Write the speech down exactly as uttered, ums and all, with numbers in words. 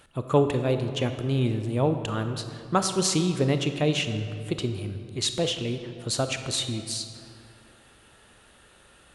A cultivated Japanese in the old times must receive an education fitting him, especially for such pursuits.